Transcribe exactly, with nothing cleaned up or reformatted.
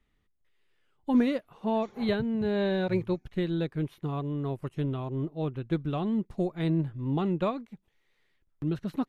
Og vi har igjen eh, ringt opp til kunstneren og forkynneren Odd Dubland på en mandag. Vi skal snakke